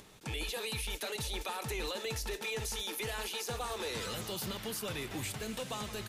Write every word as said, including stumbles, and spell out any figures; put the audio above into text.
Nejžavější taneční party Lemix The P M C vyráží za vámi. Letos naposledy už tento pátek